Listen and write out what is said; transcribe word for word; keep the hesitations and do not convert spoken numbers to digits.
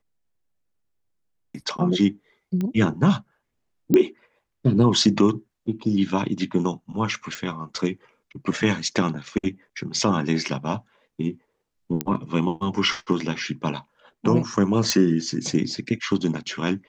étrangers. Mm-hmm. Il y en a, mais il y en a aussi d'autres. Et qu'il y va, il dit que non, moi je préfère rentrer, je préfère rester en Afrique, je me sens à l'aise là-bas. Et moi, vraiment, vos choses-là, je ne suis pas là. Donc, oui. vraiment, c'est, c'est, c'est, c'est quelque chose de naturel.